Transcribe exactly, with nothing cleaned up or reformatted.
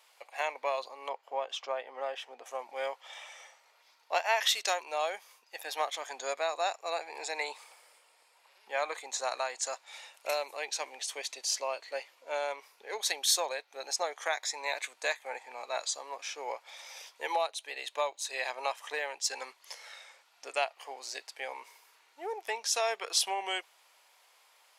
the handlebars are not quite straight in relation with the front wheel. I actually don't know if there's much I can do about that. I don't think there's any. Yeah, I'll look into that later. Um, I think something's twisted slightly. Um, it all seems solid, but there's no cracks in the actual deck or anything like that, so I'm not sure. It might just be these bolts here have enough clearance in them that that causes it to be on. You wouldn't think so, but a small move